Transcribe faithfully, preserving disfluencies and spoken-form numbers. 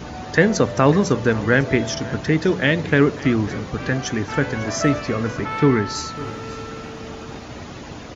Tens of thousands of them rampaged to potato and carrot fields and potentially threatened the safety of Olympic tourists.